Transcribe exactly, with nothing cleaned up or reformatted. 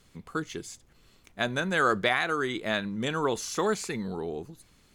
purchased. And then there are battery and mineral sourcing rules